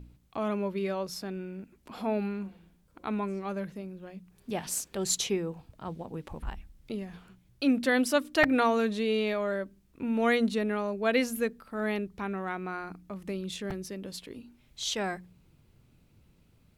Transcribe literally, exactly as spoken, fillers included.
automobiles and home, among other things, right? Yes, those two are what we provide. Yeah. In terms of technology or more in general, what is the current panorama of the insurance industry? Sure.